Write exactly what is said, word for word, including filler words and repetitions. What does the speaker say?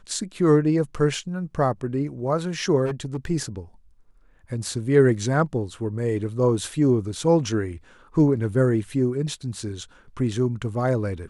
security of person and property was assured to the peaceable, and severe examples were made of those few of the soldiery who, in a very few instances, presumed to violate it.